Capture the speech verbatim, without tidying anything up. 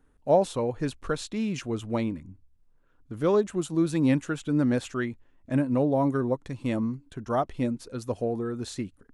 Also, his prestige was waning. The village was losing interest in the mystery, and it no longer looked to him to drop hints as the holder of the secret.